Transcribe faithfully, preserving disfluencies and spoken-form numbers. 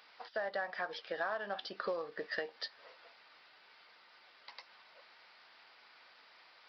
Gott sei Dank habe ich gerade noch die Kurve gekriegt.